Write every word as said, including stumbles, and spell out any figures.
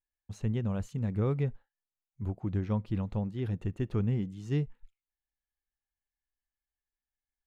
enseignait dans la synagogue. Beaucoup de gens qui l'entendirent étaient étonnés et disaient